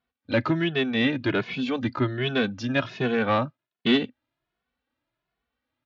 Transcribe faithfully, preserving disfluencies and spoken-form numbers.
La commune est née de la fusion des communes d'Innerferrera et